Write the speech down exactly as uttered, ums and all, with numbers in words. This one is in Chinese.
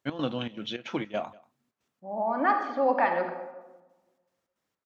用的东西就直接处理掉。哦，那其实我感觉